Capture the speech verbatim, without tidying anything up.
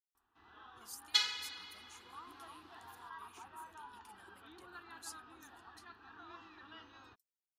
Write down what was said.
His theories eventually became the foundation for the economic democracy movement.